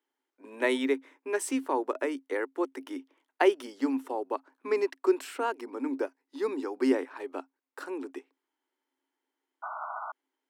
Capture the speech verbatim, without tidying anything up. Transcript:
ꯅꯩꯔꯦ! ꯉꯁꯤ ꯐꯥꯎꯕ ꯑꯩ ꯑꯦꯌꯔꯄꯣꯔꯠꯇꯒꯤ ꯑꯩꯒꯤ ꯌꯨꯝ ꯐꯥꯎꯕ ꯃꯤꯅꯤꯠ ꯀꯨꯟꯊ꯭ꯔꯥꯒꯤ ꯃꯅꯨꯡꯗ ꯌꯨꯝ ꯌꯧꯕ ꯌꯥꯏ ꯍꯥꯏꯕ ꯈꯪꯂꯨꯗꯦ꯫